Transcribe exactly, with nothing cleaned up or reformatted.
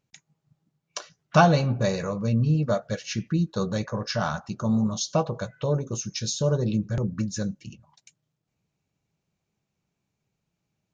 Tale impero veniva percepito dai crociati come uno stato cattolico successore dell'Impero bizantino.